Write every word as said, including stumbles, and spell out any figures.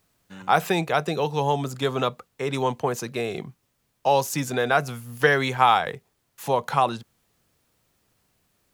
Mm-hmm. I think I think Oklahoma's given up eighty-one points a game all season, and that's very high for a college.